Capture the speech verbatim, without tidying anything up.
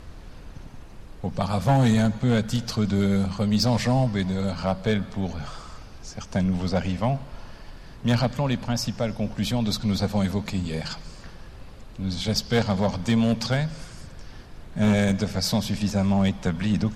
Auparavant, et un peu à titre de remise en jambe et de rappel pour certains nouveaux arrivants, bien rappelons les principales conclusions de ce que nous avons évoqué hier. J'espère avoir démontré euh, de façon suffisamment établie et